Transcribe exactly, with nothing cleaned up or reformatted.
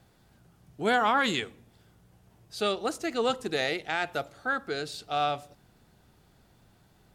Where are you? So let's take a look today at the purpose of